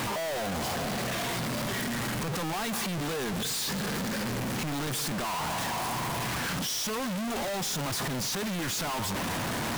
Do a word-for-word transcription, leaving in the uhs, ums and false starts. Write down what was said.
all. But the life he lives, he lives to God. So you also must consider yourselves